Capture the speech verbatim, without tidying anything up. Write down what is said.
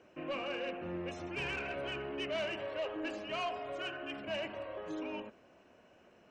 Es flirrten die Wächter, es jauchzten die Knecht, so